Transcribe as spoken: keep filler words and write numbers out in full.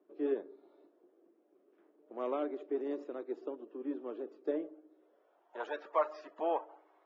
porque uma larga experiência na questão do turismo a gente tem, e a gente participou